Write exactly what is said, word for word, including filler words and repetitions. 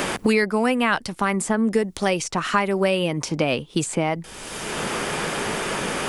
"We are going out to find some good place to hide away in today," he said.